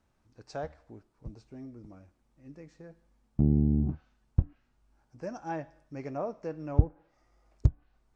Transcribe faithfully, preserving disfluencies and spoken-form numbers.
attack with, on the string with my index here. And then I make another dead note